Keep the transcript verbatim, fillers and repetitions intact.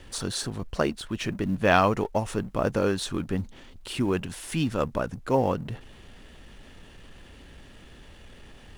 So silver plates which had been vowed or offered by those who had been cured of fever by the god.